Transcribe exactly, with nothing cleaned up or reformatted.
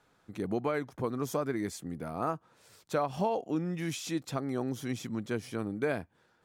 이렇게 모바일 쿠폰으로 쏴드리겠습니다. 자, 허은주 씨, 장영순 씨 문자 주셨는데